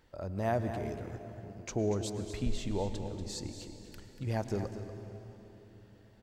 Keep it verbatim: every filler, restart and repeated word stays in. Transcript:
a navigator towards the peace you ultimately seek. You have to